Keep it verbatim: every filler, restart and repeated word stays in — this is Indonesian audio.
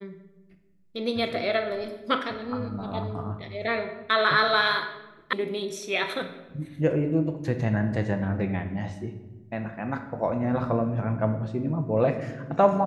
Hmm. Ininya daerah lah ya. Makanan makan Ah, daerah lah. Ala-ala Indonesia. ya itu untuk jajanan-jajanan ringannya sih. Enak-enak pokoknya lah kalau misalkan kamu kesini mah boleh. Atau